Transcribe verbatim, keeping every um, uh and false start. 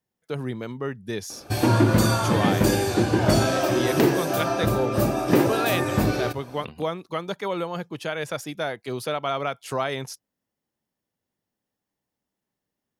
Remember This Drive. Y es un contraste con pleno. O sea, pues, ¿cu- cu- ¿Cuándo es que volvemos a escuchar esa cita que usa la palabra try and